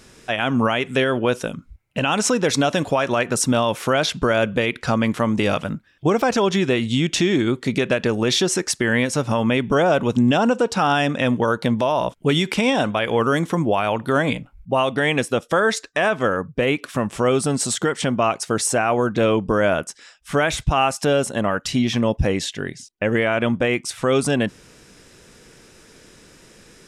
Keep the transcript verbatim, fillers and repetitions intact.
Hey, I'm right there with him. And honestly, there's nothing quite like the smell of fresh bread baked coming from the oven. What if I told you that you too could get that delicious experience of homemade bread with none of the time and work involved? Well, you can by ordering from Wild Grain. Wild Grain is the first ever bake from frozen subscription box for sourdough breads, fresh pastas, and artisanal pastries. Every item bakes frozen and